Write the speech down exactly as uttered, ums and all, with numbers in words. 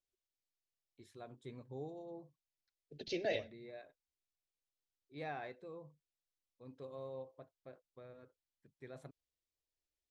Islam Chingho. Itu Cina ya? Oh dia, ya itu untuk pet- pet- pet- petilasan